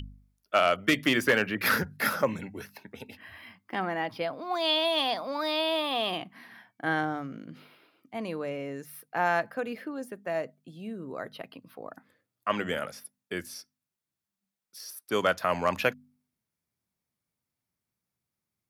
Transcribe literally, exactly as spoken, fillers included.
uh, big penis energy coming with me. Coming at you. Wah, wah. Um, anyways, uh, Cody, who is it that you are checking for? I'm going to be honest. It's still that time where I'm checking.